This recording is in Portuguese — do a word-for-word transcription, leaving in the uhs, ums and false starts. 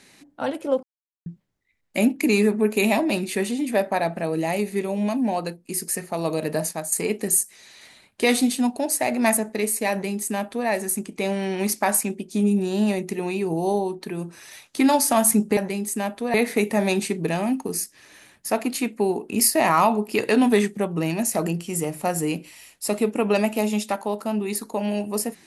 Olha que loucura. É incrível, porque realmente hoje a gente vai parar para olhar e virou uma moda, isso que você falou agora das facetas, que a gente não consegue mais apreciar dentes naturais, assim, que tem um espacinho pequenininho entre um e outro, que não são, assim, dentes naturais, perfeitamente brancos. Só que, tipo, isso é algo que eu não vejo problema se alguém quiser fazer. Só que o problema é que a gente está colocando isso como você